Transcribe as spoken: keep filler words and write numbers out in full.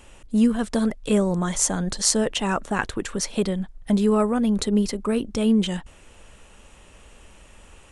You have done ill, my son, to search out that which was hidden, and you are running to meet a great danger.